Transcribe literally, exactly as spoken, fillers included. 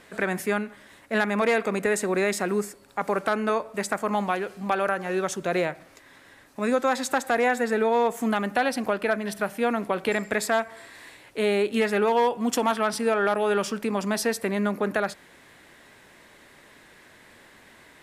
de prevención en la memoria del Comité de Seguridad y Salud, aportando de esta forma un valor añadido a su tarea. Como digo, todas estas tareas, desde luego, fundamentales en cualquier administración o en cualquier empresa eh, y, desde luego, mucho más lo han sido a lo largo de los últimos meses, teniendo en cuenta las